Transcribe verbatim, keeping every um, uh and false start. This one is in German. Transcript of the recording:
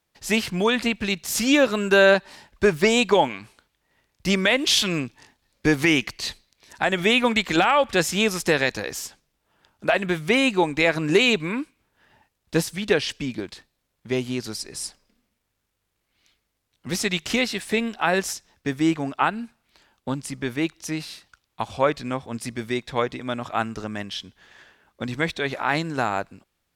sich multiplizierende Bewegung, die Menschen bewegt. Eine Bewegung, die glaubt, dass Jesus der Retter ist. Und eine Bewegung, deren Leben das widerspiegelt, wer Jesus ist. Und wisst ihr, die Kirche fing als Bewegung an und sie bewegt sich auch heute noch und sie bewegt heute immer noch andere Menschen. Und ich möchte euch einladen,